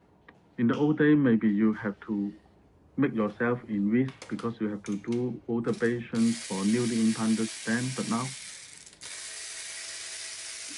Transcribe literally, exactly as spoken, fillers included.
In the old day, maybe you have to make yourself invest because you have to do water patients for newly implanted stent, but now